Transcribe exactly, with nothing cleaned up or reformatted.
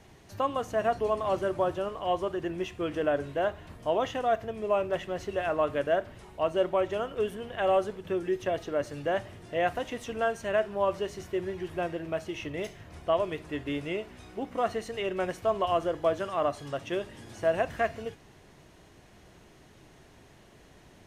Ermənistanla sərhəd olan Azərbaycanın azad edilmiş bölgələrində hava şəraitinin mülayimləşməsi ilə əlaqədar Azərbaycanın özünün ərazi bütövlüyü çərçivəsində həyata keçirilən sərhəd mühafizə sisteminin gücləndirilməsi işini davam etdirdiyini, bu prosesin Ermənistanla Azərbaycan arasındakı sərhəd xəttini